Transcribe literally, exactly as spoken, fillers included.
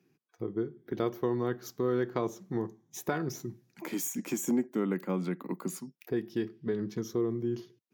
Tabii. Platformlar kısmı öyle kalsın mı? İster misin? Kes, kesinlikle öyle kalacak o kısım. Peki. Benim için sorun değil.